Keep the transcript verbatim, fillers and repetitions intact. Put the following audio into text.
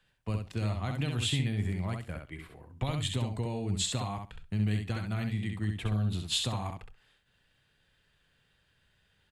But uh, I've never seen anything like that before. Bugs don't go and stop and make ninety-degree turns and stop.